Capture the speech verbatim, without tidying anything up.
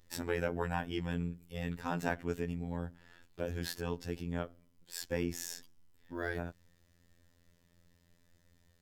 somebody that we're not even in contact with anymore, but who's still taking up space. Right. Uh,